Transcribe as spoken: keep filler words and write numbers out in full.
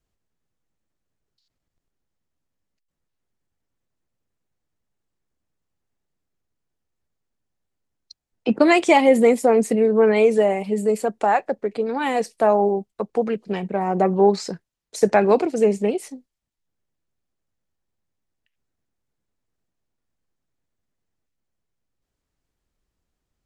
E como é que é a residência lá no Sírio-Libanês? É residência paga? Porque não é hospital público, né, pra dar bolsa. Você pagou pra fazer residência?